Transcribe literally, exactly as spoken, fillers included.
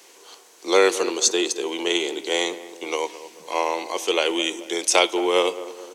learn from the mistakes that we made in the game. You know, um, I feel like we didn't tackle well.